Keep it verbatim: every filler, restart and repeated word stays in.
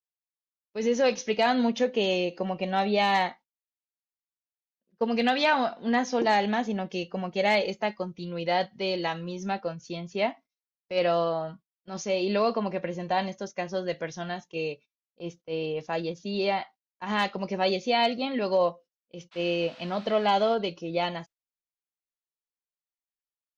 Pues eso, explicaban mucho que como que no había, como que no había una sola alma, sino que como que era esta continuidad de la misma conciencia, pero no sé, y luego como que presentaban estos casos de personas que este fallecía, ajá, como que fallecía alguien, luego este en otro lado de que ya